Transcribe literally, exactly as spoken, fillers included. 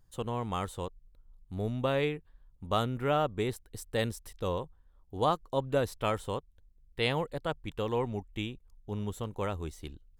চনৰ মাৰ্চত মুম্বাইৰ বান্দ্ৰা বেষ্ট-ষ্টেণ্ডস্থিত ৱাক অৱ দ্য ষ্টাৰ্ছত তেওঁৰ এটা পিতলৰ মূৰ্তি উন্মোচন কৰা হৈছিল।